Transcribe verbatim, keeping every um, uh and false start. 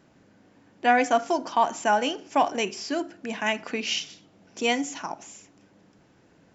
there is a food court selling Frog Leg Soup behind Christian's house